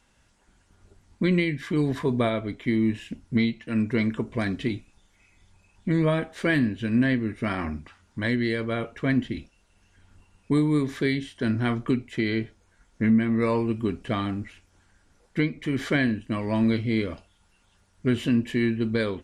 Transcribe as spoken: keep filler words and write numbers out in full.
We need fuel for barbecues, meat and drink aplenty. Invite friends and neighbours round, maybe about twenty. We will feast and have good cheer, remember all the good times. Drink to friends no longer here, listen to the bell